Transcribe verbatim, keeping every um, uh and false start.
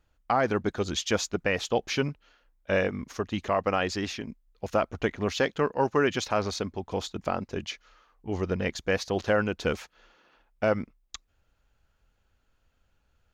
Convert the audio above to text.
either because it's just the best option um, for decarbonisation of that particular sector, or where it just has a simple cost advantage over the next best alternative. Um,